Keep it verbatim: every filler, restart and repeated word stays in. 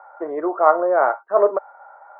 อย่างนี้ทุกครั้งเลยอ่ะถ้ารถ